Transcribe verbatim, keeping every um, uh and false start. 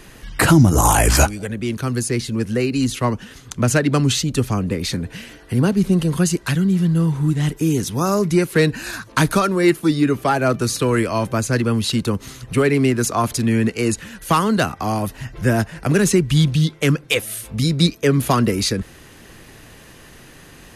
Come alive. We're going to be in conversation with ladies from Basadi Bamushito Foundation. And you might be thinking, Khosi, I don't even know who that is. Well, dear friend, I can't wait for you to find out the story of Basadi Bamushito. Joining me this afternoon is founder of the, I'm going to say B B M F, B B M Foundation.